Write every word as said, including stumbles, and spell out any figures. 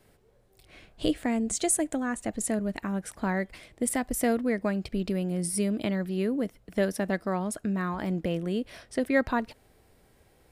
Hey friends, just like the last episode with Alex Clark, this episode we're going to be doing a Zoom interview with those other girls, Mal and Bailey. So if you're a podcast